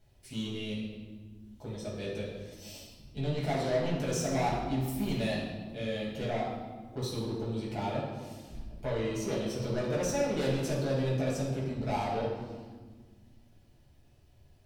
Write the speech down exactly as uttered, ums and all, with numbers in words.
fini, come sapete. In ogni caso a me interessava il fine eh, che era questo gruppo musicale, poi sì, ho iniziato a guardare serie e ho iniziato a diventare sempre più bravo.